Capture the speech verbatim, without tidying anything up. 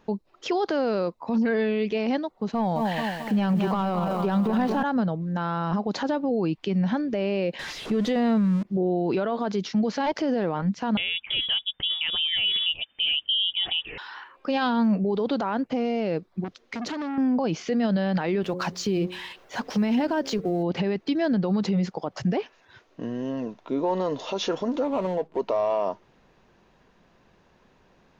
뭐 키워드 걸게 해놓고서 그냥 누가 량도할 사람은 없나 하고 찾아보고 있기는 한데 요즘 뭐 여러 가지 중고 사이트들 많잖아. 그냥 뭐 너도 나한테 뭐 괜찮은 거 있으면은 알려줘. 같이 사 구매해가지고 대회 뛰면은 너무 재밌을 것 같은데? 음, 그거는 사실 혼자 가는 것보다